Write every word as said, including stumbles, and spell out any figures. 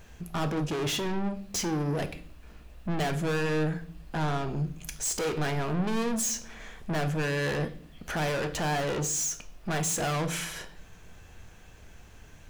obligation to like never um, state my own needs, never prioritize myself